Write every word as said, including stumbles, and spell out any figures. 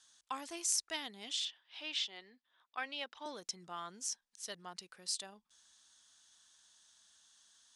"Are they Spanish, Haitian, or Neapolitan bonds?" said Monte Cristo.